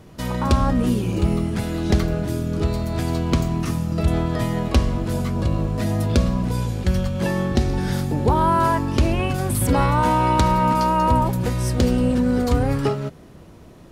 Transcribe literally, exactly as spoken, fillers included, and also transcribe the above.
On the edge.